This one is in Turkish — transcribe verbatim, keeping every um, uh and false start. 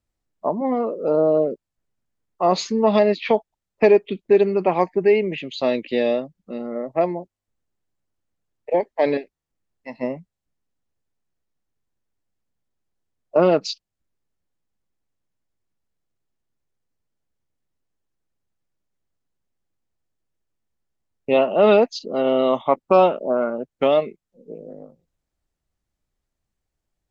Ama e, aslında hani çok tereddütlerimde de haklı değilmişim sanki ya. E, hem bırak hani hı hı. Evet. Ya evet. E, hatta e, şu an